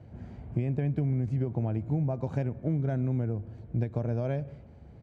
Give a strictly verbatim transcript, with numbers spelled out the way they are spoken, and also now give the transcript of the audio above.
Evidentemente un municipio como Alicún va a acoger un gran número de corredores